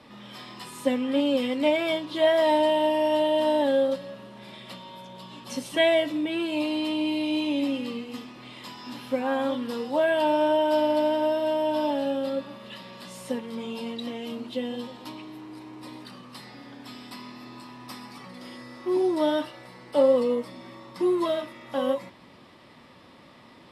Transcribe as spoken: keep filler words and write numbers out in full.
Send me an angel to save me from the world. Send me an angel. Ooh, oh, ooh, oh, oh.